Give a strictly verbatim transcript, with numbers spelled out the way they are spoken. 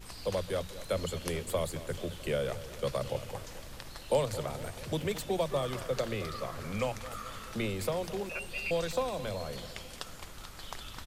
ja tämmöiset, niin saa sitten kukkia ja jotain popcorn. Onhan se vähän näin. Mut miksi kuvataan just tätä Miisaa? No, Miisa on tunnettu nuori saamelainen.